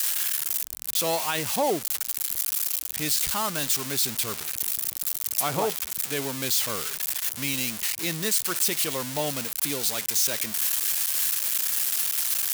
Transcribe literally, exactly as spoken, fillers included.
So I hope his comments were misinterpreted. I hope right. they were misheard. Meaning, in this particular moment, it feels like the second